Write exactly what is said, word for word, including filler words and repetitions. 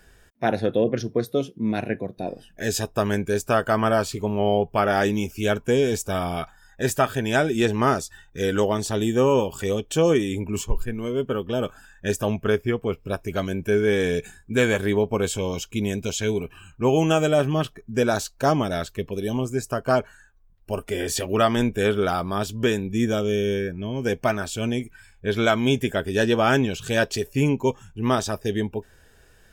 para sobre todo presupuestos más recortados. Exactamente, esta cámara así como para iniciarte está, está genial, y es más, eh, luego han salido G ocho e incluso G nueve, pero claro, está a un precio pues prácticamente de, de derribo por esos quinientos euros. Luego una de las más de las cámaras que podríamos destacar, porque seguramente es la más vendida de, ¿no?, de Panasonic, es la mítica que ya lleva años, G H cinco, es más, hace bien poco